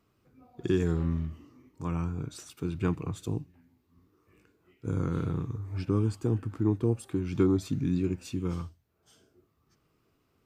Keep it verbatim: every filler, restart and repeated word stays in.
Et euh, voilà, ça se passe bien pour l'instant. Euh, je dois rester un peu plus longtemps parce que je donne aussi des directives à,